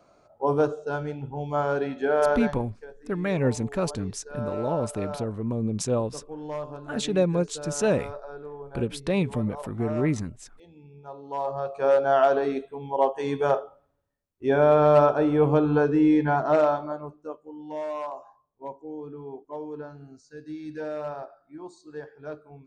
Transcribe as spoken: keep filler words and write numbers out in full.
It's people, their manners and customs, and the laws they observe among themselves. I should have much to say, but abstain from it for good reasons. يا أيها الذين آمنوا اتقوا الله وقولوا قولا سديدا يصلح لكم